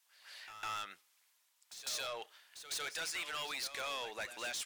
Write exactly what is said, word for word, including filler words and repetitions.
Um, so, so, so it doesn't even always go like less